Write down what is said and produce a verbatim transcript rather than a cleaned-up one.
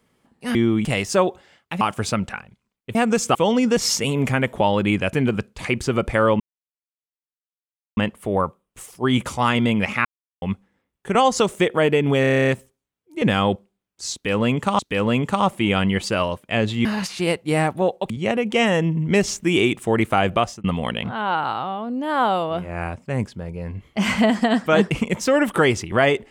Okay, so I thought for some time, if I had this stuff, if only the same kind of quality that's into the types of apparel meant for free climbing the house home could also fit right in with, you know, spilling, co- spilling coffee on yourself as you... Oh, shit, yeah, well, yet again, miss the eight forty-five bus in the morning. Oh, no. Yeah, thanks, Megan. But it's sort of crazy, right?